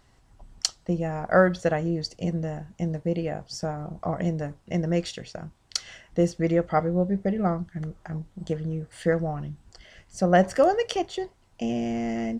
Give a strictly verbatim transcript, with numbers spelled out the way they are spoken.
the uh, herbs that I used in the in the video, so or in the in the mixture. So this video probably will be pretty long. I'm, I'm giving you fair warning. So let's go in the kitchen and